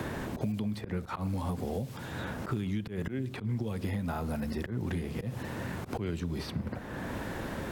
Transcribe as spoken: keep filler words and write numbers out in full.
공동체를 강화하고 그 유대를 견고하게 해 나아가는지를 우리에게 보여주고 있습니다.